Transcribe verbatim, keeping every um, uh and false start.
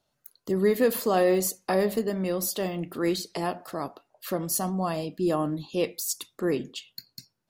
The river flows over the Millstone Grit outcrop from some way beyond Hepst Bridge.